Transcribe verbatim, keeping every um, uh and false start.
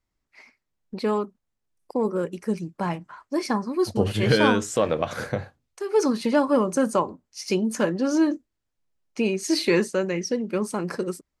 你就过个一个礼拜吧。我在想说，为什么我觉得学校算了吧。对，为什么学校会有这种行程？就是你是学生呢、所以你不用上课